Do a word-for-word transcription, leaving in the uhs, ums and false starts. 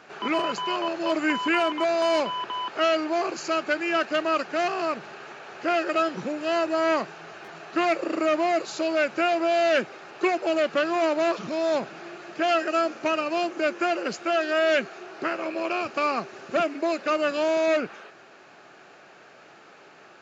Lo estábamos diciendo. El Barça tenía que marcar. ¡Qué gran jugada! ¡Qué reverso de Tevez! ¡Cómo le pegó abajo! ¡Qué gran paradón de Ter Stegen! Pero Morata en boca de gol.